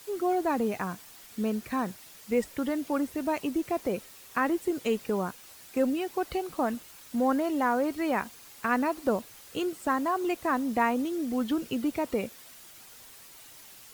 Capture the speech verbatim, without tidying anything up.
ᱜᱚᱲᱚ ᱫᱟᱲᱮᱭᱟᱜᱼᱟ, ᱢᱮᱱᱠᱷᱟᱱ ᱨᱮᱥᱴᱩᱨᱮᱱᱴ ᱯᱚᱨᱤᱥᱮᱵᱟ ᱤᱫᱤ ᱠᱟᱛᱮ ᱟᱹᱲᱤᱥᱤᱧ ᱟᱹᱭᱠᱟᱹᱣᱟ ᱾ ᱠᱟᱹᱢᱤᱭᱟᱹ ᱠᱚ ᱴᱷᱮᱱ ᱠᱷᱚᱱ ᱢᱚᱱᱮ ᱞᱟᱣᱮᱨ ᱨᱮᱭᱟᱜ ᱟᱱᱟᱴ ᱫᱚ ᱤᱧ ᱥᱟᱱᱟᱢ ᱞᱮᱠᱟᱱ ᱰᱟᱭᱱᱤᱝ ᱵᱩᱡᱩᱱ ᱤᱫᱤ ᱠᱟᱛᱮ